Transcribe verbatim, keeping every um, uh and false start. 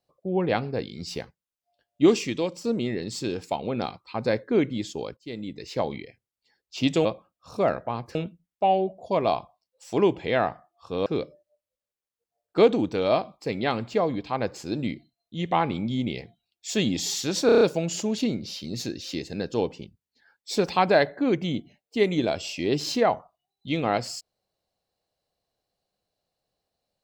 郭良的影响。有许多知名人士访问了他在各地所建立的校园，其中赫尔巴特包括了福禄培尔和特。格笃德怎样教育他的子女一八零一年是以十四封书信形式写成的作品，是他在各地建立了学校，因而